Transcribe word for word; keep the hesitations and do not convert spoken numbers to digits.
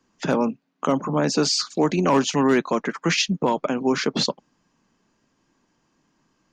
Heaven comprises fourteen originally recorded Christian pop and worship songs.